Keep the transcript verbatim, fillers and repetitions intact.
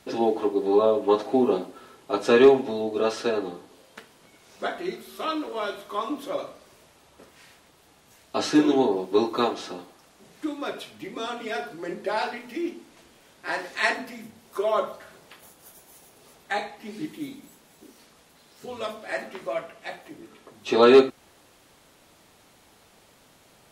Этого округа была Маткура, а царем был Уграсена. А сын его был Камса. Too much demoniac mentality and anti-God activity, full of anti-God activity. Человек